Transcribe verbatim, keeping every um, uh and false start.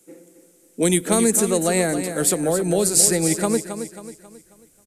When you come into the land, or something, Moses is saying, when you come in,